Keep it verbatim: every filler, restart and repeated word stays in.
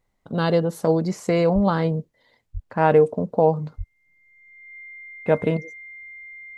na área da saúde ser online. Cara, eu concordo. Que eu aprendi.